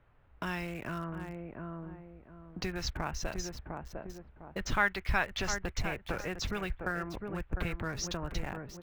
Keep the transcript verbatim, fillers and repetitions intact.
I um, I um, do this process. Do this process. It's hard to cut just the tape, but it's really firm with the paper still attached.